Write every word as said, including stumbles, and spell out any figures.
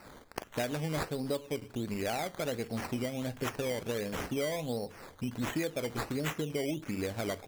darles una segunda oportunidad para que consigan una especie de redención o inclusive para que sigan siendo útiles a la